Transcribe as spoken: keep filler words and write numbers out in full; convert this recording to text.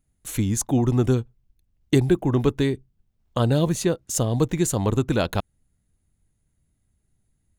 Fees കൂടുന്നത് എന്റെ കുടുംബത്തെ അനാവശ്യ സാമ്പത്തിക സമ്മർദ്ദത്തിലാക്കാം.